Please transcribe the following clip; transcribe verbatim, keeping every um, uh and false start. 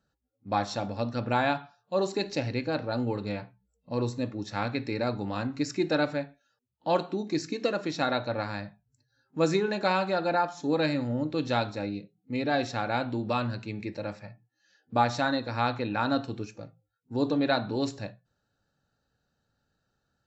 بادشاہ بہت گھبرایا اور اس کے چہرے کا رنگ اڑ گیا اور اس نے پوچھا کہ تیرا گمان کس کی طرف ہے اور تو کس کی طرف اشارہ کر رہا ہے؟ وزیر نے کہا کہ اگر آپ سو رہے ہوں تو جاگ جائیے، میرا اشارہ دوبان حکیم کی طرف ہے۔ بادشاہ نے کہا کہ لعنت ہو تجھ پر، وہ تو میرا دوست ہے۔